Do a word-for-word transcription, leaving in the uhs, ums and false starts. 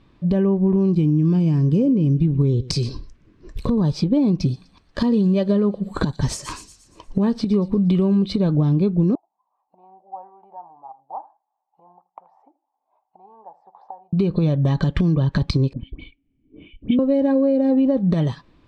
ddala obulungi ennyuma yange nembi bweti ko wakibe nti kale njagala okukukakasa waakiri okuddira omukira gwange guno nenguwalulira mu maggwa ne mu ttosi naye nga sikusaliddeeko yadde akatundu akatini obeera weerabira ddala